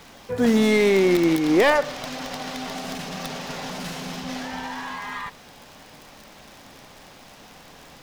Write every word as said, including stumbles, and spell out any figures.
Yep.